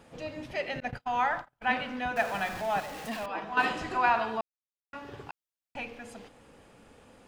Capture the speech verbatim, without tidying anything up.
didn't fit in the car, but I didn't know that when I bought it. So I wanted to go out alone. I take this apart.